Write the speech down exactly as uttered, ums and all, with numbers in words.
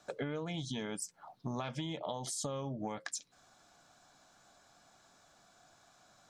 early years, Levy also worked